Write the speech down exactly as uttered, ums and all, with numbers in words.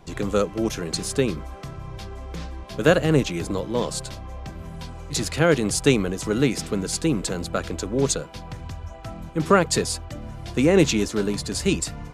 to convert water into steam. But that energy is not lost. It is carried in steam and is released when the steam turns back into water. In practice, the energy is released as heat